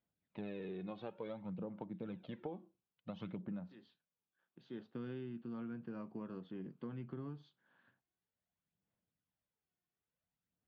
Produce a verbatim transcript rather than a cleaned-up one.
que no se ha podido encontrar un poquito el equipo. No sé qué opinas. Sí, sí, estoy totalmente de acuerdo, sí. Tony Cross